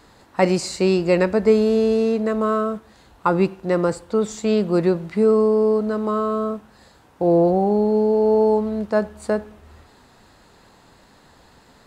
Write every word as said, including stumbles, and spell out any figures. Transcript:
ഹരിശ്രീ ഗണപതയേ നമഃ. അവിഘ്നമസ്തു ശ്രീ ഗുരുഭ്യോ നമഃ. ഓം തത്സത്.